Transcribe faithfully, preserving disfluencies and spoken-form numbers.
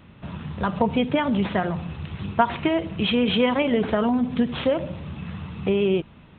la propriétaire du salon. Parce que j'ai géré le salon toute seule et